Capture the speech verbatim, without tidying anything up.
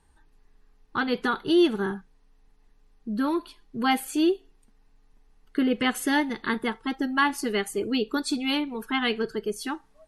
en étant ivre. Donc, voici que les personnes interprètent mal ce verset. Oui, continuez, mon frère, avec votre question.